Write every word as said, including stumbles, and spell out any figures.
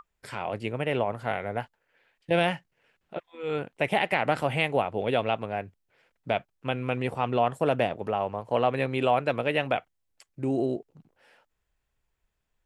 ขาวจริงก็ไม่ได้ร้อนขนาดนั้นนะใช่ไหมเออแต่แค่อากาศบ้านเขาแห้งกว่าผมก็ยอมรับเหมือนกันแบบมันมันมีความร้อนคนละแบบกับเรามั้งของเรามันยังมีร้อนแต่มันก็ยังแบบดู